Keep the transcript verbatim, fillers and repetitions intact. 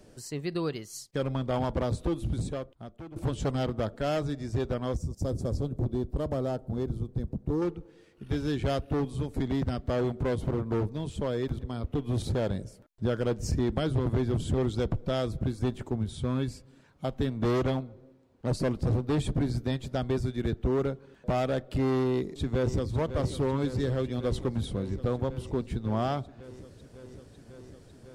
os servidores. Quero mandar um abraço todo especial a todo funcionário da casa e dizer da nossa satisfação de poder trabalhar com eles o tempo todo e desejar a todos um Feliz Natal e um próspero Ano Novo, não só a eles, mas a todos os cearenses. E agradecer mais uma vez aos senhores deputados, presidentes de comissões, atenderam a solicitação deste presidente da mesa diretora para que tivesse as votações e a reunião das comissões. Então vamos continuar.